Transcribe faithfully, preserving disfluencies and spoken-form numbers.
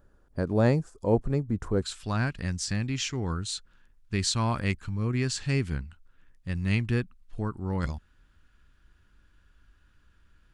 At length, opening betwixt flat and sandy shores, they saw a commodious haven, and named it Port Royal.